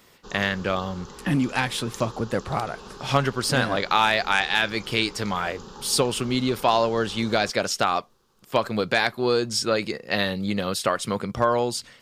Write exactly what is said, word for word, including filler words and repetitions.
And um, and you actually fuck with their product. one hundred percent. Yeah. Like, I, I advocate to my social media followers, you guys got to stop fucking with Backwoods, like, and, you know, start smoking Pearls.